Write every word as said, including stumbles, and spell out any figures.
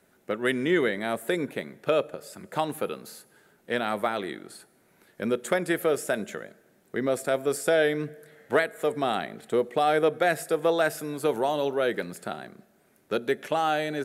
but renewing our thinking, purpose, and confidence in our values. In the twenty-first century, we must have the same breadth of mind to apply the best of the lessons of Ronald Reagan's time, that decline is